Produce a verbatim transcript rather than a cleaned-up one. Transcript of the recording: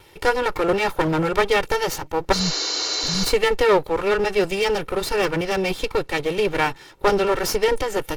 ubicado en la colonia Juan Manuel Vallarta de Zapopan. El incidente ocurrió al mediodía en el cruce de Avenida México y Calle Libra, cuando los residentes de